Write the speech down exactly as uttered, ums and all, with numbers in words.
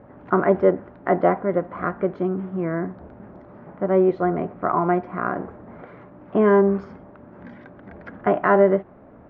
Um, I did a decorative packaging here that I usually make for all my tags. And I added a